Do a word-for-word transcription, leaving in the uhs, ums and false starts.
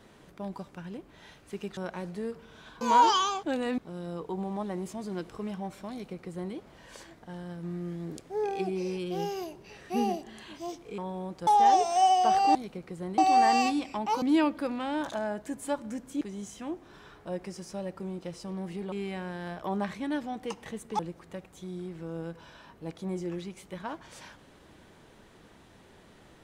Pas encore parlé, c'est quelque chose à deux. Euh, au moment de la naissance de notre premier enfant, il y a quelques années. Euh, et, et en social. Par contre, il y a quelques années, on a mis en, mis en commun euh, toutes sortes d'outils, euh, que ce soit la communication non violente. Et euh, on n'a rien inventé de très spécial, l'écoute active, euh, la kinésiologie, et cetera.